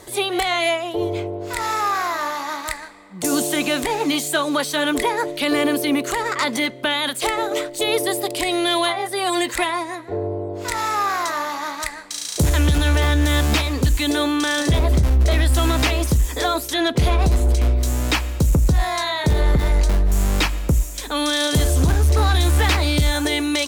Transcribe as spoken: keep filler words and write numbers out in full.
teammate. Dudes take advantage, so I shut them down. Can't let them see me cry, I dip out of town. Jesus the king, now wears the only crown. I'm in the right now, then looking on my left. Baby's on my face, lost in the past. Well, this one's born inside, they make